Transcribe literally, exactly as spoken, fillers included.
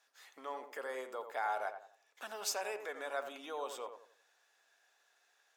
Non credo, cara, ma non sarebbe meraviglioso?